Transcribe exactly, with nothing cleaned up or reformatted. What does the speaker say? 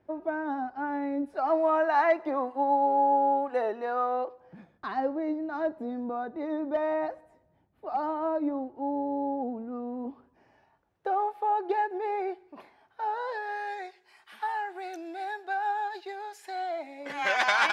find someone like you, Lelio. I wish nothing but the best for you, Ulu. Don't forget me. I, I remember you say.